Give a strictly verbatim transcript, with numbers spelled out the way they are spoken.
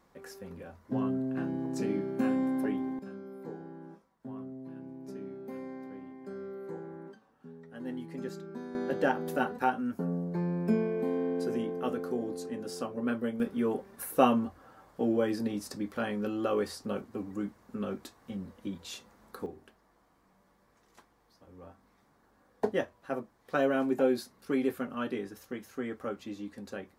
Next finger, one and two and three and four. One and two and three and four. And then you can just adapt that pattern to the other chords in the song, remembering that your thumb always needs to be playing the lowest note, the root note in each chord. So uh, yeah, have a play around with those three different ideas, the three, three approaches you can take.